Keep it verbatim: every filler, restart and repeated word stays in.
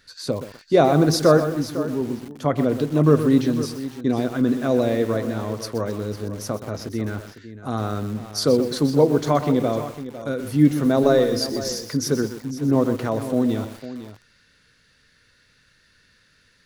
So yeah, I'm going to start, we're, we're talking about a number of regions. You know, I, I'm in L A right now. It's where I live in South Pasadena. Um, so, so what we're talking about uh, viewed from L A is, is considered Northern California.